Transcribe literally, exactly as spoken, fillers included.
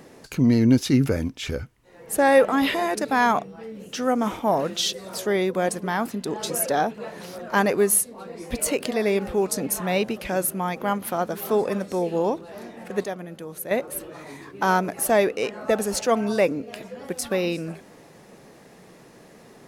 community venture. So I heard about Drummer Hodge through word of mouth in Dorchester, and it was particularly important to me because my grandfather fought in the Boer War for the Devon and Dorsets. Um, so it, there was a strong link between